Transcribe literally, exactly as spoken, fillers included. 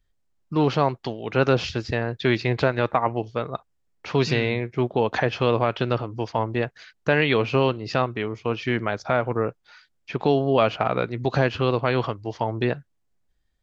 路上堵着的时间就已经占掉大部分了。出嗯行如果开车的话，真的很不方便。但是有时候你像比如说去买菜或者去购物啊啥的，你不开车的话又很不方便。